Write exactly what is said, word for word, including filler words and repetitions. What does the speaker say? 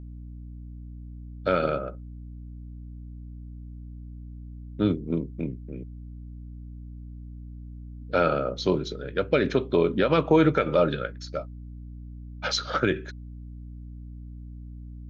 ああ、うんうんうんうん。ああ、そうですよね。やっぱりちょっと山越える感があるじゃないですか。あそこまで行く。